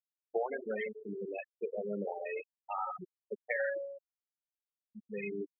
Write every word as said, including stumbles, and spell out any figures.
born and raised in New Mexico, Illinois. Um, the parents, they